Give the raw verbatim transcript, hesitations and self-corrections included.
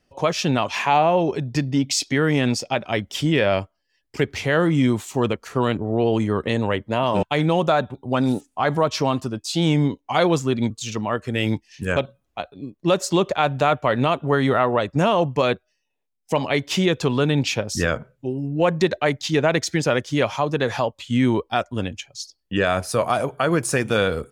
Question now, how did the experience at IKEA prepare you for the current role you're in right now? I know that when I brought you onto the team, I was leading digital marketing, yeah. but uh, let's look at that part, not where you're at right now, but from IKEA to Linen Chest. Yeah. What did IKEA, that experience at IKEA, how did it help you at Linen Chest? Yeah, so I, I would say the